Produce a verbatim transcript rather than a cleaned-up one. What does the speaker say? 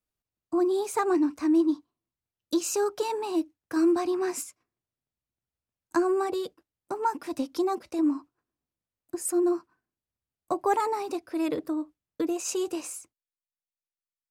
お兄様のために一生懸命頑張ります。あんまりうまくできなくても、その、怒らないでくれると嬉しいです。